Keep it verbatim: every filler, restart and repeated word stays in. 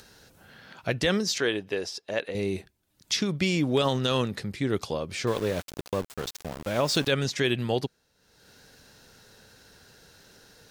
I demonstrated this at a to-be well-known computer club shortly after the club first formed. I also demonstrated multiple